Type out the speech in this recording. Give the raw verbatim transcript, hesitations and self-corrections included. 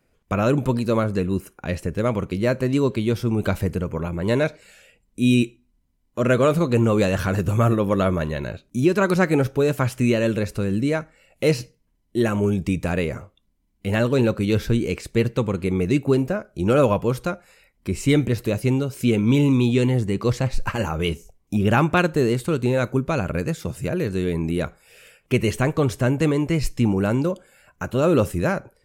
para dar un poquito más de luz a este tema, porque ya te digo que yo soy muy cafetero por las mañanas y os reconozco que no voy a dejar de tomarlo por las mañanas. Y otra cosa que nos puede fastidiar el resto del día es la multitarea, en algo en lo que yo soy experto, porque me doy cuenta, y no lo hago aposta, que siempre estoy haciendo cien mil millones de cosas a la vez. Y gran parte de esto lo tiene la culpa las redes sociales de hoy en día, que te están constantemente estimulando a toda velocidad.